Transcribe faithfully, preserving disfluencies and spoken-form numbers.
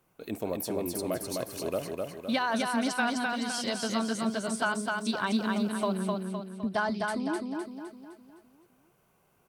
Informationen zu Microsoft, oder? oder? Ja, also ja, für mich war es natürlich äh, besonders interessant, die Einbindung von, von, von D A L L-E zwei.